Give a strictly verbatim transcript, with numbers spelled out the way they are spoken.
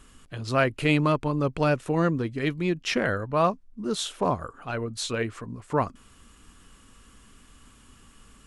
As I came up on the platform, they gave me a chair about this far, I would say, from the front.